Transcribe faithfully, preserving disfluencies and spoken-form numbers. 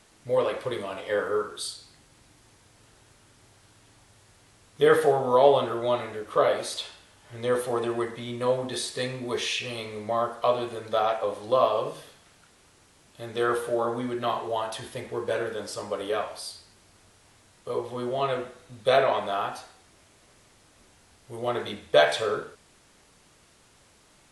more like putting on errors. Therefore, we're all under one under Christ, and therefore there would be no distinguishing mark other than that of love, and therefore we would not want to think we're better than somebody else. But if we want to bet on that, we want to be better,